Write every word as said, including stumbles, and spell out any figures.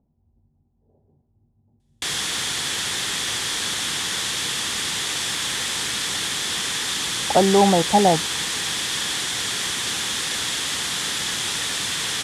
ƙwallo mai kalar